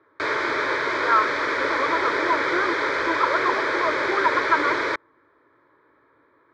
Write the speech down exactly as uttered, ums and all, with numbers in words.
ยอมคุณขับรถมาสองชั่วโมงครึ่งคุณขับรถมาหกชั่วโมงคุณแล้วก็ทำไหม